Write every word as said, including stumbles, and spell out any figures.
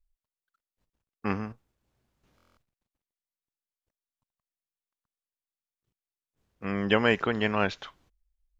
Ujú. Mm, Yo me dedico en lleno a esto.